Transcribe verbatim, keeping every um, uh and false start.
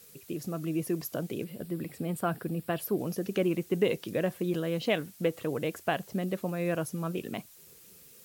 som har blivit substantiv. Att det liksom är en sakkunnig person. Så jag tycker det är lite bökigare. Därför gillar jag själv bättre ord expert. Men det får man ju göra som man vill med.